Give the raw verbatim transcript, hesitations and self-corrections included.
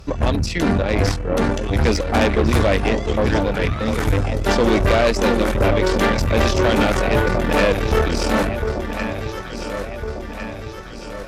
I'm too nice, bro, because I believe I hit harder than I think. So with guys that don't have experience, I just try not to hit them in the head.